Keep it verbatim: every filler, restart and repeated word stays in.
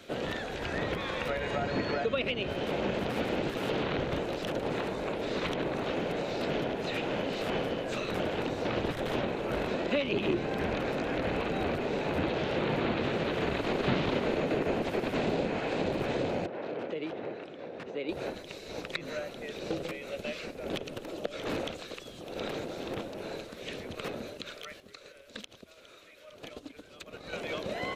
Goodbye, Henning. Henning! Steady. Steady.